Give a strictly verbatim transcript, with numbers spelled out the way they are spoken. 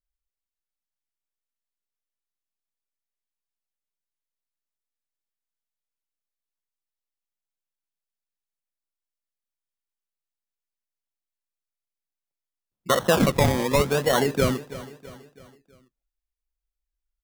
لا تفهم والله دلوقتي عليك يعني